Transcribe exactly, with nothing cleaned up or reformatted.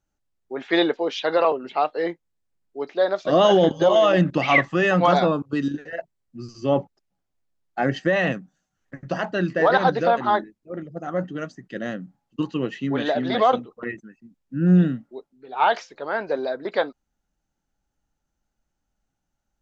والفيل اللي فوق الشجره واللي مش عارف ايه، وتلاقي نفسك في اه اخر الدوري والله انتوا حرفيا تقوم واقع. قسما بالله. بالظبط. انا مش فاهم. انتوا حتى ولا تقريبا حد الدو- فاهم حاجه. الدوري اللي فات عملتوا نفس الكلام، فضلتوا ماشيين واللي ماشيين قبليه ماشيين برضه، كويس ماشيين. امم. بالعكس كمان ده اللي قبليه كان